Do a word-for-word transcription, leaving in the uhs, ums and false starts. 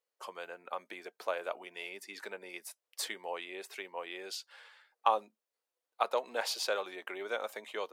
come in and, and be the player that we need. He's going to need two more years, three more years. And I don't necessarily agree with it. I think you're